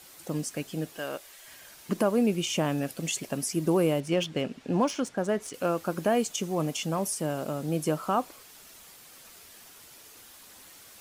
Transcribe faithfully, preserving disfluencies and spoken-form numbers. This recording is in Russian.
там, с какими-то бытовыми вещами, в том числе там, с едой и одеждой. Можешь рассказать, когда и с чего начинался Медиахаб?